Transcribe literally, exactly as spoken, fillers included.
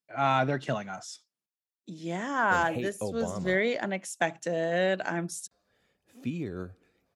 Uh, they're killing us. Yeah, this Obama. was very unexpected. I'm st- fear